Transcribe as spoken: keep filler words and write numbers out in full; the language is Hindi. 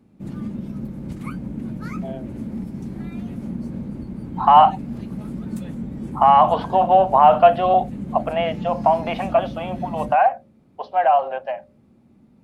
हाँ हाँ, उसको वो बाहर का जो अपने जो फाउंडेशन का जो स्विमिंग पूल होता है उसमें डाल देते हैं।